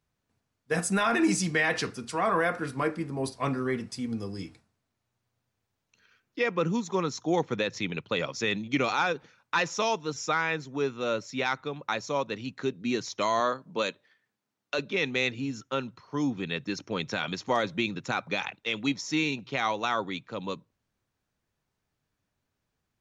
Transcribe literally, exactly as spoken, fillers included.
That's not an easy matchup. The Toronto Raptors might be the most underrated team in the league. Yeah, but who's going to score for that team in the playoffs? And, you know, I I saw the signs with uh, Siakam. I saw that he could be a star, but again, man, he's unproven at this point in time as far as being the top guy. And we've seen Kyle Lowry come up